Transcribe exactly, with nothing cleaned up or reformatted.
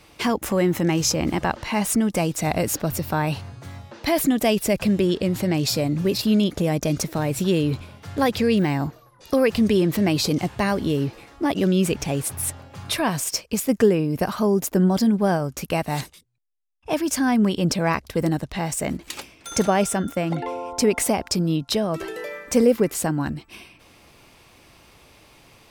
Helpful information about personal data at Spotify. Personal data can be information which uniquely identifies you, like your email, or it can be information about you, like your music tastes. Trust is the glue that holds the modern world together. Every time we interact with another person, to buy something, to accept a new job, to live with someone,